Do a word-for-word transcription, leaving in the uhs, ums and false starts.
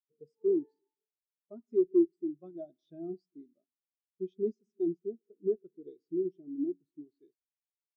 tas kungs pacietīgs un bagāts žēlstībā. Viņš nesaskans nepaturēs mūžām un nedusmosies.